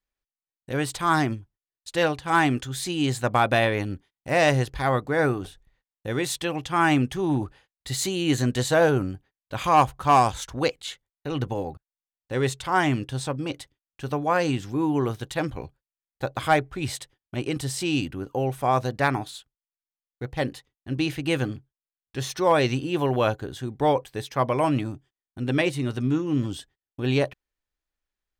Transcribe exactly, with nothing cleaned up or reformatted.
There is time, still time to seize the barbarian ere his power grows. There is still time, too, to seize and disown the half-caste witch, Hildeborg. There is time to submit to the wise rule of the temple, that the high priest may intercede with All-Father Danos. Repent and be forgiven. Destroy the evil workers who brought this trouble on you, and the mating of the moons will yet